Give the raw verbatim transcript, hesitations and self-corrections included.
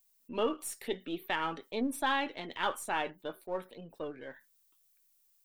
Moats could be found inside and outside the fourth enclosure.